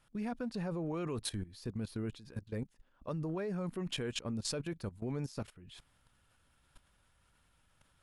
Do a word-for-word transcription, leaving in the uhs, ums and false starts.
"We happened to have a word or two," said Mister Richards at length, "on the way home from church on the subject of women's suffrage."